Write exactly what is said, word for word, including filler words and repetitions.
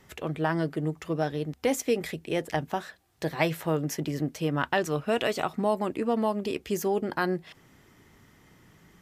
und lange genug drüber reden. Deswegen kriegt ihr jetzt einfach drei Folgen zu diesem Thema. Also hört euch auch morgen und übermorgen die Episoden an.